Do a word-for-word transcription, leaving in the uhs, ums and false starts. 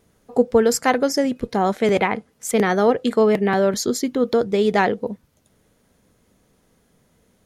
Ocupó los cargos de diputado federal, senador y gobernador sustituto de Hidalgo.